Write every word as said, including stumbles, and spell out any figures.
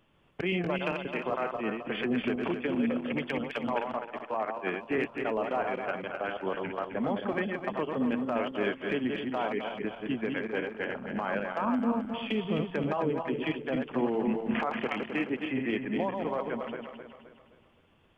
Prima această declarație, președintele Putin trimite un semnal foarte clar de escaladare a mesajilor la Moscovei. A fost un mesaj de felicitare și deschidere de Maia Sandu și un semnal implicit pentru factorii de decizie din Moscova pentru